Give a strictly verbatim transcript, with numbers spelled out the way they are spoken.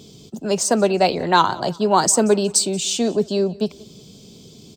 like somebody that you're not. Like you want somebody to shoot with you because